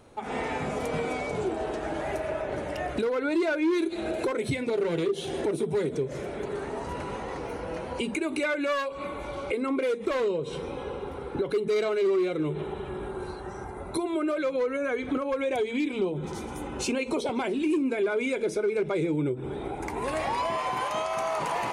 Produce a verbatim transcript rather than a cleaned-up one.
Lo volvería a vivir corrigiendo errores, por supuesto. Y creo que hablo en nombre de todos los que integraron el gobierno. ¿Cómo no, lo volver a, no volver a vivirlo si no hay cosas más lindas en la vida que servir al país de uno?